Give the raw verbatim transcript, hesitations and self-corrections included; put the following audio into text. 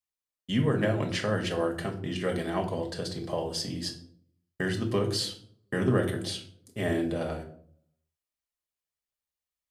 You are now in charge of our company's drug and alcohol testing policies. Here's the books, here are the records, and uh,